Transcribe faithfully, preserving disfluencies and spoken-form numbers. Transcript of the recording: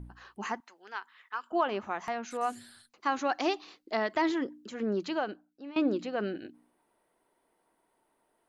我还读呢。然后过了一会儿，他就说，他就说，哎，呃，但是就是你这个，因为你这个